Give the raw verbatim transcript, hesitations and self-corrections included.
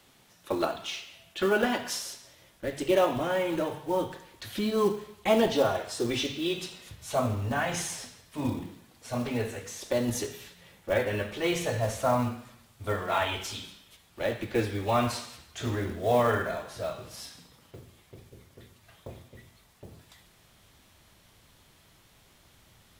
for lunch, to relax, right? To get our mind off work, to feel energized. So we should eat some nice food, something that's expensive, right? And a place that has some variety, right? Because we want to reward ourselves.